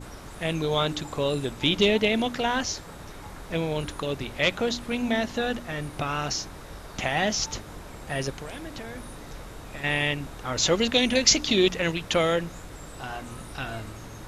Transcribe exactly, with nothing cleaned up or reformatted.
and we want to call the video demo class, and we want to call the echo string method and pass test as a parameter, and our server is going to execute and return um, um,